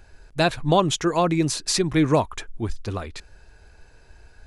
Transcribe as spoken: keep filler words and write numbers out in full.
That monster audience simply rocked with delight.